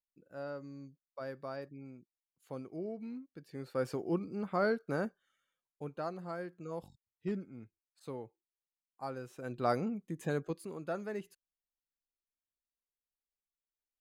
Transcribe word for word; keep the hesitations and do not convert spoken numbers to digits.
ähm, bei beiden von oben beziehungsweise unten halt, ne? Und dann halt noch hinten so alles entlang, die Zähne putzen und dann, wenn ich